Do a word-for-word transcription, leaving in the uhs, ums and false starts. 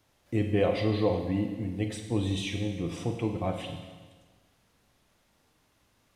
héberge aujourd'hui une exposition de photographie.